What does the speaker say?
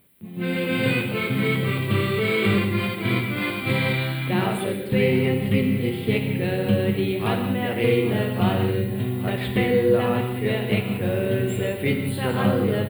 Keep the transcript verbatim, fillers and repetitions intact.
Daar tweeëntwintig jekken, die had maar één bal. Het spel had vier ekken, ze vindt ze alle